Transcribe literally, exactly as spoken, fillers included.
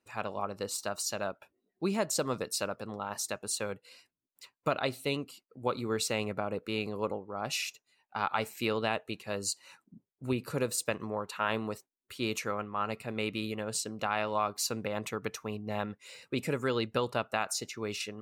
had a lot of this stuff set up. We had some of it set up in the last episode, but I think what you were saying about it being a little rushed, uh, I feel that because we could have spent more time with Pietro and Monica, maybe, you know, some dialogue, some banter between them. We could have really built up that situation